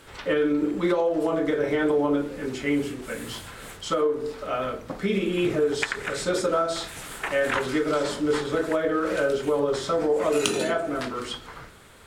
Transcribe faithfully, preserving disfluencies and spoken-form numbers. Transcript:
And we all want to get a handle on it and changing things. So uh, P D E has assisted us and has given us Missus Licklider as well as several other staff members